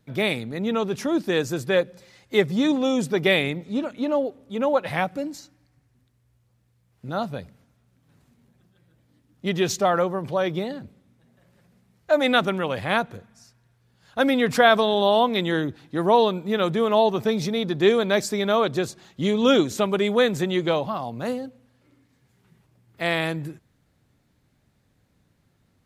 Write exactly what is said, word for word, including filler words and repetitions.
game. And you know, the truth is, is that if you lose the game, you know, you know, you know what happens? Nothing. You just start over and play again. I mean, nothing really happens. I mean, you're traveling along and you're you're rolling, you know, doing all the things you need to do, and next thing you know, it just, you lose. Somebody wins and you go, oh, man. And